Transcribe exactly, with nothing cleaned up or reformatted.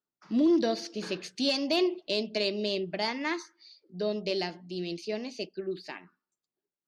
Mundos que se extienden entre membranas donde las dimensiones se cruzan.